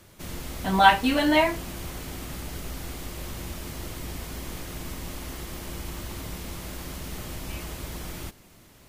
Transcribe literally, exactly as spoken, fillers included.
And lock you in there?